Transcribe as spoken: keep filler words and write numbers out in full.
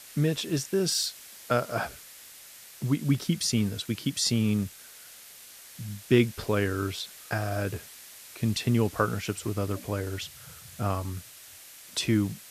Mitch, is this, uh, we, we keep seeing this. We keep seeing big players add continual partnerships with other players um, to